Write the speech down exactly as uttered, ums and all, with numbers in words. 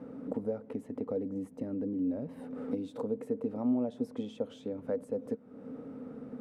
découvert que cette école existait en deux mille neuf et je trouvais que c'était vraiment la chose que je cherchais en fait, cette